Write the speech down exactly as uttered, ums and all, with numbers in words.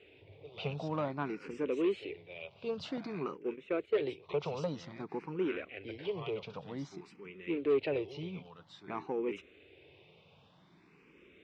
评估了那里存在的威胁，并确定了我们需要建立何种类型的国防力量以应对这种威胁，应对战略机遇，然后为